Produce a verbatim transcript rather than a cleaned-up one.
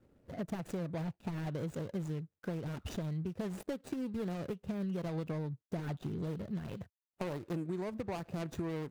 a taxi or a black cab is a is a great option because the tube, you know, it can get a little dodgy late at night. All right, and we love the black cab tour